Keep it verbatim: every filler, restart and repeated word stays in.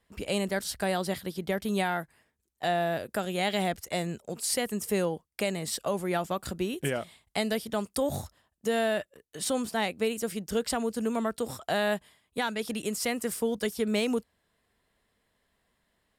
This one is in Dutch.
Op je eenendertigste kan je al zeggen dat je dertien jaar uh, carrière hebt en ontzettend veel kennis over jouw vakgebied. Ja. En dat je dan toch de soms, nou ja, ik weet niet of je het druk zou moeten noemen, maar toch uh, ja, een beetje die incentive voelt dat je mee moet.